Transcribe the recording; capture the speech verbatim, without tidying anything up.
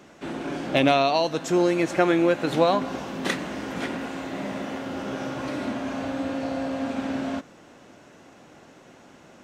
And uh, all the tooling is coming with as well.